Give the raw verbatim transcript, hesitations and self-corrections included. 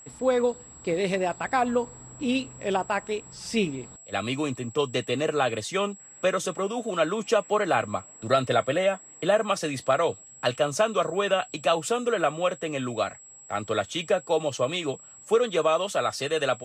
fuego, que deje de atacarlo y el ataque sigue. El amigo intentó detener la agresión, pero se produjo una lucha por el arma. Durante la pelea, el arma se disparó, alcanzando a Rueda y causándole la muerte en el lugar. Tanto la chica como su amigo fueron llevados a la sede de la policía.